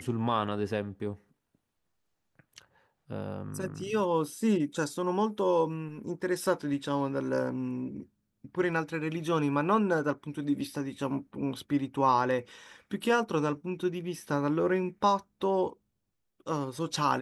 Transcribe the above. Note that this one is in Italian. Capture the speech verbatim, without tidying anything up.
musulmana, ad esempio. Senti, Ehm, io sì, cioè sono molto mh, interessato, diciamo, dal, mh, pure in altre religioni, ma non dal punto di vista, diciamo, mh, spirituale, più che altro dal punto di vista del loro impatto, eh, sociale.